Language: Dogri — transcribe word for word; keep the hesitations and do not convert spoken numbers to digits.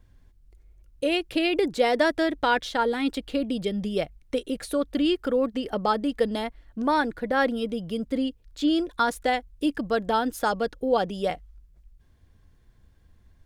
एह् खेढ जैदातर पाठशालाएं च खेढी जंदी ऐ ते इक सौ त्रीह् करोड़ दी अबादी कन्नै म्हान खढारियें दी गिनतरी चीन आस्तै इक बरदान साबत होआ दी ऐ।